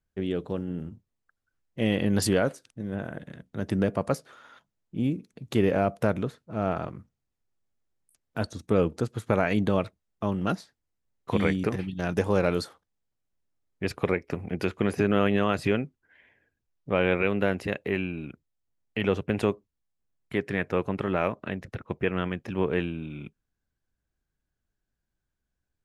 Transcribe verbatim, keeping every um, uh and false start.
que vio con, en, en la ciudad, en la, en la tienda de papas, y quiere adaptarlos a, a sus productos, pues para innovar aún más y Correcto, terminar de joder al oso. es correcto. Entonces, con esta nueva innovación, valga la redundancia, el, el oso pensó que tenía todo controlado a intentar copiar nuevamente el, bo- el,